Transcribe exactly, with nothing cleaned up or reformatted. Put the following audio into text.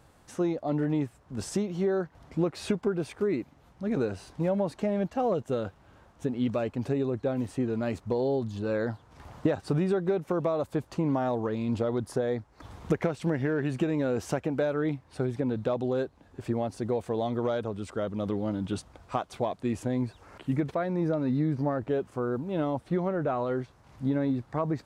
Underneath the seat here, it looks super discreet. Look at this. You almost can't even tell it's a it's an e-bike until you look down and you see the nice bulge there. Yeah, so these are good for about a fifteen mile range, I would say. The customer here, he's getting a second battery, so he's going to double it. If he wants to go for a longer ride, he'll just grab another one and just hot swap these things. You could find these on the used market for, you know, a few hundred dollars. You know, you probably